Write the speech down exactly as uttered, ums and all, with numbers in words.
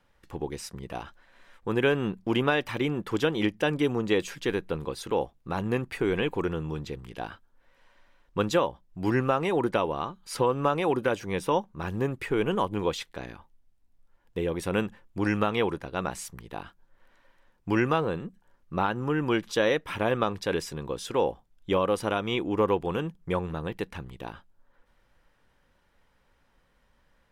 짚어보겠습니다. 오늘은 우리말 달인 도전 일 단계 문제에 출제됐던 것으로 맞는 표현을 고르는 문제입니다. 먼저 물망에 오르다와 선망에 오르다 중에서 맞는 표현은 어느 것일까요? 네, 여기서는 물망에 오르다가 맞습니다. 물망은 만물 물자에 발할 망자를 쓰는 것으로 여러 사람이 우러러보는 명망을 뜻합니다.